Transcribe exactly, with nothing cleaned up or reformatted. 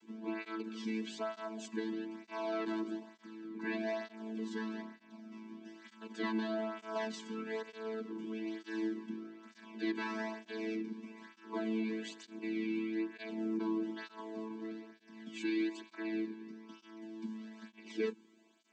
It keeps on spinning out of grand design. A dinner lasts forever within divine. What used to be a rainbow now with shades of grey.